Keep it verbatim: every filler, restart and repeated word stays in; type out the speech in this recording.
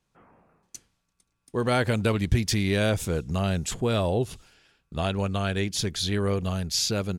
We're back on W P T F at nine twelve, nine one nine, eight six zero, nine seven